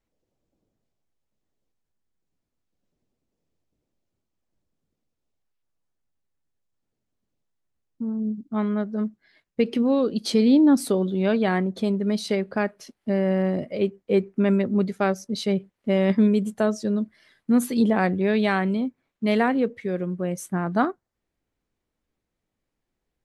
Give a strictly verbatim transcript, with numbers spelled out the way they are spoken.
Hmm, anladım. Peki bu içeriği nasıl oluyor? Yani kendime şefkat e, et, etme modifasyon şey e, meditasyonum nasıl ilerliyor? Yani neler yapıyorum bu esnada?